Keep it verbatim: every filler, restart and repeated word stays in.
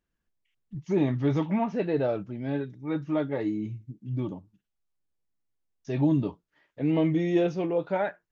Sí, empezó como acelerado, el primer red flag ahí duro. Segundo, el man vivía solo acá